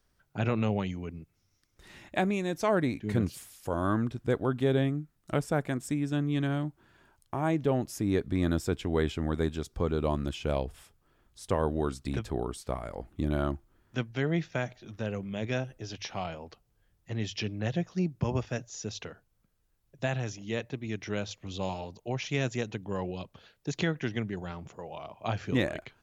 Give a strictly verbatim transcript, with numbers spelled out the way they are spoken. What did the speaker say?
I don't know why you wouldn't. I mean, it's already Doing confirmed this. that we're getting a second season, you know. I don't see it being a situation where they just put it on the shelf, Star Wars Detour the, style, you know. The very fact that Omega is a child and is genetically Boba Fett's sister, that has yet to be addressed, resolved, or she has yet to grow up. This character is going to be around for a while, I feel yeah. like.